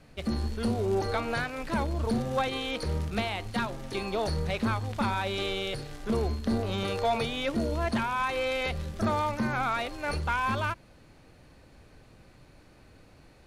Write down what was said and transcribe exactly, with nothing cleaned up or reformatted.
ลูกกำนันเขารวยแม่เจ้าจึงยกให้เขาไปลูกทุ่งก็มีหัวใจร้องไห้น้ำตาไหล